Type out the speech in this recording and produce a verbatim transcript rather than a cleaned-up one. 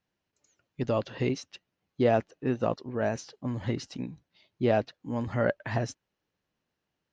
Without haste, yet without rest unhasting, yet one has